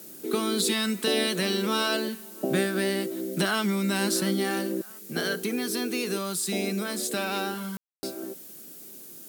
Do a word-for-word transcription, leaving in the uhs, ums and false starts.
Consciente del mal, bebé, dame una señal. Nada tiene sentido si no estás.